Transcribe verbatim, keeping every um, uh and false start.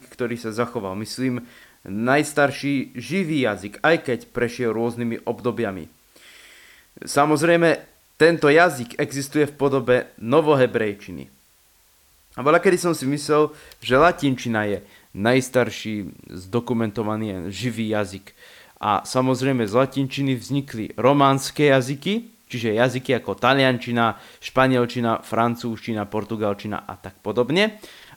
ktorý sa zachoval. Myslím, najstarší živý jazyk, aj keď prešiel rôznymi obdobiami. Samozrejme, tento jazyk existuje v podobe novohebrejčiny. A veľa kedy som si myslel, že latinčina je najstarší zdokumentovaný živý jazyk. A samozrejme z latinčiny vznikli románske jazyky, čiže jazyky ako taliančina, španielčina, francúzština, portugalčina a tak podobne.